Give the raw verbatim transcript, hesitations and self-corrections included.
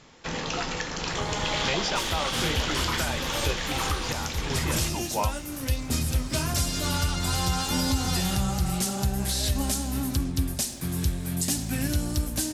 没想到最近在一个巨石下出现曙光。